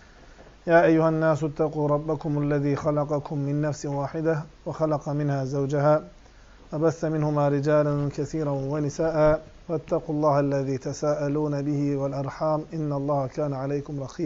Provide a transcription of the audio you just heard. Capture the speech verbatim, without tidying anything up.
يا أيها الناس اتقوا ربكم الذي خلقكم من نفس واحدة وخلق منها زوجها وبث منهما رجالا كثيرا ونساء واتقوا الله الذي تساءلون به والأرحام إن الله كان عليكم رقيبا